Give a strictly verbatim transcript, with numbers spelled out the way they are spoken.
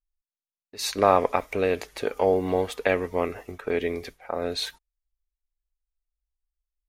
His love appealed to almost everyone, including the palace.